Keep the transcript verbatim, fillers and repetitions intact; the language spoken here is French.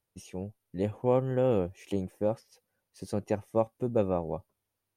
Les Hohenlohe-Schweinfürst, ce sont terres fort peu bavarois.